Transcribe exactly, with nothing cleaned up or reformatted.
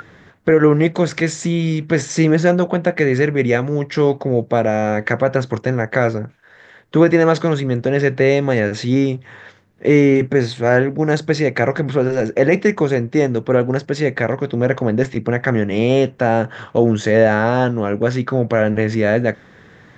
Pero lo único es que sí, pues sí me estoy dando cuenta que sí serviría mucho como para capa de transporte en la casa. Tú que tienes más conocimiento en ese tema y así, eh, pues alguna especie de carro que, pues, o sea, eléctricos entiendo, pero alguna especie de carro que tú me recomiendes, tipo una camioneta o un sedán o algo así como para necesidades de acá.